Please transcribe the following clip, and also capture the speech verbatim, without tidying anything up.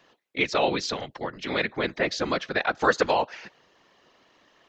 It's always so important. Joanna Quinn, thanks so much for that. First of all,